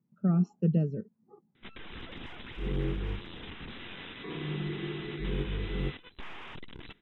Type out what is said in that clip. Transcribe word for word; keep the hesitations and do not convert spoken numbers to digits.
across the desert.